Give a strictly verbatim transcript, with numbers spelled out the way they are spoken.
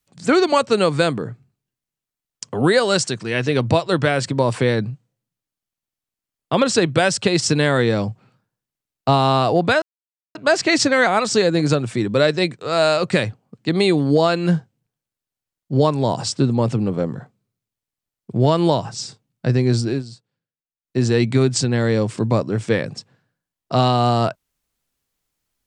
through the month of November, realistically, I think a Butler basketball fan, I'm going to say best case scenario. Uh, well, best, best case scenario, honestly, I think is undefeated, but I think, uh, okay, give me one, one loss through the month of November. One loss, I think is, is, is a good scenario for Butler fans. Uh,